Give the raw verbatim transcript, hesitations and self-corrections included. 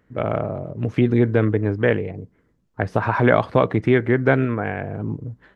بقى مفيد جدا بالنسبة لي يعني. هيصحح لي أخطاء كتير جدا ما